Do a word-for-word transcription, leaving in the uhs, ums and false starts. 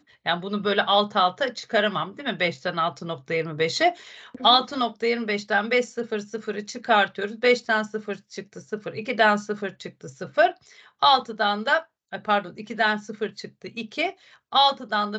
Yani bunu böyle alt alta çıkaramam değil mi? beşten altı nokta yirmi beşe. altı nokta yirmi beşten beş sıfır sıfırı çıkartıyoruz. beşten sıfır çıktı sıfır. ikiden sıfır çıktı sıfır. altıdan da pardon ikiden sıfır çıktı iki. altıdan da